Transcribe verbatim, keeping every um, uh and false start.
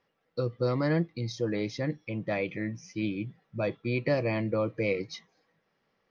A permanent installation entitled "Seed" by Peter Randall Page.